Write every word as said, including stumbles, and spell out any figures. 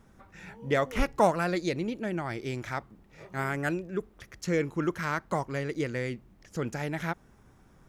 เดี๋ยวแค่กรอกรายละเอียดนิดๆหน่อยๆเองครับอ่างั้นลูกเชิญคุณลูกค้ากรอกรายละเอียดเลยสนใจนะครับ